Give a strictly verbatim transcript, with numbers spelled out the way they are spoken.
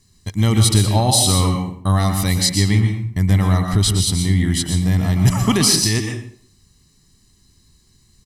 Noticed it also around Thanksgiving and then around Christmas and New Year's, and then I noticed it